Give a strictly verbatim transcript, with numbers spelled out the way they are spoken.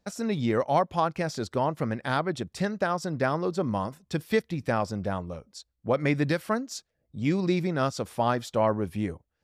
Less than a year, our podcast has gone from an average of ten thousand downloads a month to fifty thousand downloads. What made the difference? You leaving us a five-star review.